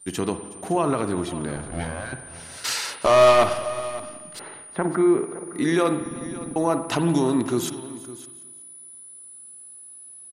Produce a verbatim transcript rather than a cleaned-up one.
저도 코알라가 되고 싶네요. 네. 아, 참 그 일 년 동안 담근 그 수,